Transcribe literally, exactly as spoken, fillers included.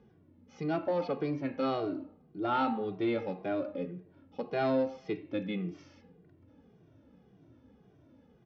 Singapore Shopping Centre, La Mode Hotel and Hotel Citadines